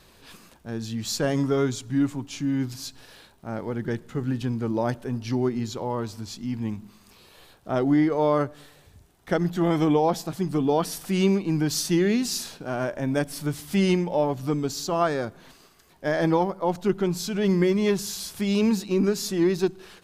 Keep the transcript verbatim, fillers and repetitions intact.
as you sang those beautiful truths. Uh, what a great privilege and delight and joy is ours this evening. Uh, we are coming to one of the last, I think the last theme in this series, uh, and that's the theme of the Messiah. And after considering many themes in this series, it